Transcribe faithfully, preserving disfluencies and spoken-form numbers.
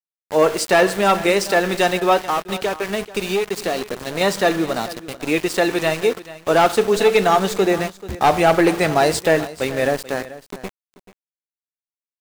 और स्टाइल्स में आप गए, स्टाइल में जाने के बाद आपने क्या करना है, क्रिएट स्टाइल करना है, नया स्टाइल भी बना सकते हैं। क्रिएट स्टाइल पे जाएंगे और आपसे पूछ रहे कि नाम इसको दे दें, आप यहाँ पर लिखते हैं माई स्टाइल, भाई मेरा स्टाइल।